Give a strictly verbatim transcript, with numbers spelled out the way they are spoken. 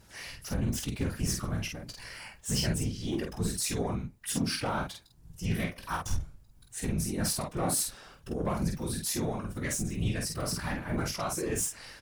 vernünftige Risikomanagement. Sichern Sie jede Position zum Start direkt ab. Finden Sie Ihr Stop-Loss, beobachten Sie Positionen und vergessen Sie nie, dass die Börse keine Einbahnstraße ist.